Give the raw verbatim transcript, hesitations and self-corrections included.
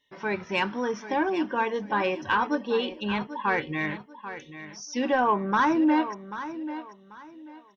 for example, is thoroughly guarded by its obligate ant partner, Pseudomyrmex